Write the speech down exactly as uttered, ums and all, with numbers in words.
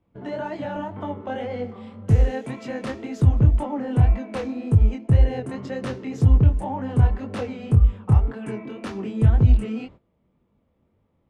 तेरा यारा तो परे तेरे पीछे जट्टी सूट पाउण लग पई तेरे पीछे जट्टी सूट पाउण लग पई आकड़ तू कुड़ियां दी ली